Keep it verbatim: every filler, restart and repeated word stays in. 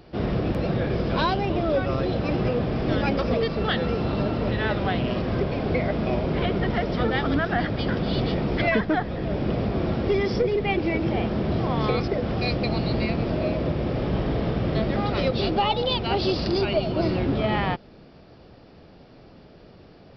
All they do is eat and drink. Look at this one. Get out of the way. It's the first time. Oh, that one's a big eating. He's asleep and drinking. Aww. The one on the other side. She's biting it, but she's sleeping. Yeah.